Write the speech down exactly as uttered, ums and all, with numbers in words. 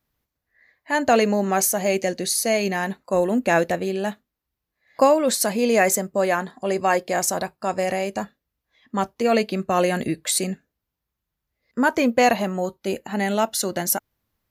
Häntä oli muun muassa heitelty seinään koulun käytävillä. Koulussa hiljaisen pojan oli vaikea saada kavereita. Matti olikin paljon yksin. Matin perhe muutti hänen lapsuutensa